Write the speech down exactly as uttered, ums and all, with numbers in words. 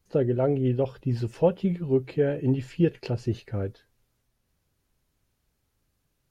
Münster gelang jedoch die sofortige Rückkehr in die Viertklassigkeit.